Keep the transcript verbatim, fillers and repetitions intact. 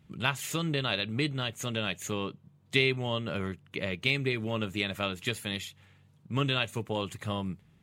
last Sunday night, at midnight Sunday night. So day one, or uh, game day one of the N F L has just finished. Monday Night Football to come.